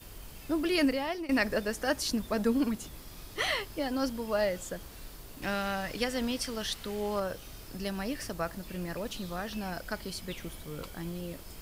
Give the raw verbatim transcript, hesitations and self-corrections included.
Ну, блин, реально иногда достаточно подумать, и оно сбывается. А, Я заметила, что для моих собак, например, очень важно, как я себя чувствую. Они